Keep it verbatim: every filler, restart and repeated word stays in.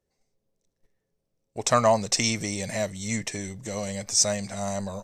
we'll turn on the T V and have YouTube going at the same time, or